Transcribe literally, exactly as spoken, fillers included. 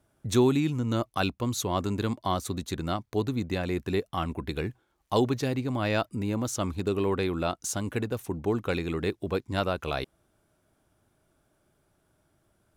ജോലിയിൽ നിന്ന് അൽപം സ്വാതന്ത്ര്യം ആസ്വദിച്ചിരുന്ന പൊതുവിദ്യാലയത്തിലെ ആൺകുട്ടികൾ ഔപചാരികമായ നിയമസംഹിതകളോടെയുള്ള സംഘടിത ഫുട്ബോൾ കളികളുടെ ഉപജ്ഞാതാക്കളായി.